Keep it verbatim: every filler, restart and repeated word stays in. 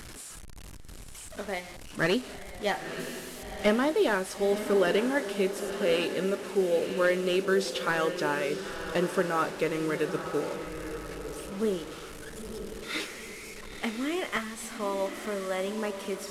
Okay. Ready? Yeah. Am I the asshole for letting our kids play in the pool where a neighbor's child died and for not getting rid of the pool? Wait. Am I an asshole for letting my kids